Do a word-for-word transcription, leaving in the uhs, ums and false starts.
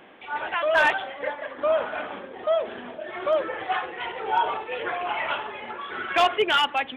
Go sing, Pode